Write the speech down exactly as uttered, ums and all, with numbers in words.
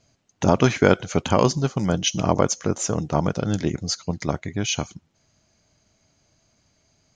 Dadurch werden für Tausende von Menschen Arbeitsplätze und damit eine Lebensgrundlage geschaffen.